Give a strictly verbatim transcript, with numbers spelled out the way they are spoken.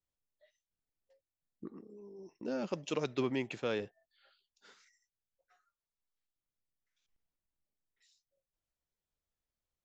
ناخذ جرعه دوبامين كفايه.